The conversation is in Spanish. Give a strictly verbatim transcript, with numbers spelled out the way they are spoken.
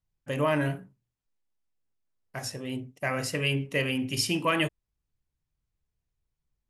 peruana, hace veinte, hace veinte, veinticinco años